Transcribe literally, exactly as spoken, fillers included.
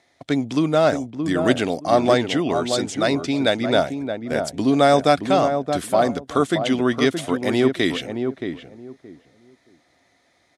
Shopping Blue Nile, Blue the Nile, original the online original jeweler online since jeweler nineteen ninety-nine. Since That's Blue Nile dot com to find the perfect jewelry gift for any occasion.